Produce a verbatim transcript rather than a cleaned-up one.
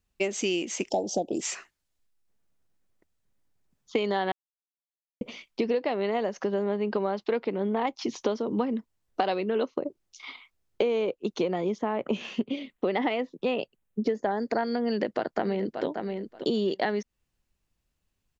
Bien, sí, sí causa risa. Sí, no, no. Yo creo que a mí una de las cosas más incómodas, pero que no es nada chistoso, bueno, para mí no lo fue, eh, y que nadie sabe, fue una vez que yo estaba entrando en el departamento y a mí